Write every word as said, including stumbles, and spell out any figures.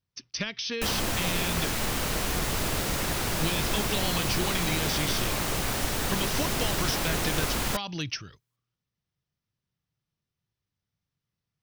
Texas and with Oklahoma joining the S E C. From a football perspective, that's probably true.